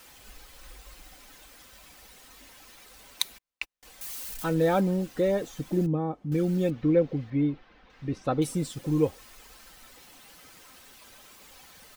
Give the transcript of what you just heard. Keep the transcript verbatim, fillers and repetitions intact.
Aneanu ke sukulu ma meumien dolen ku vie be sabe sin sukulu lo.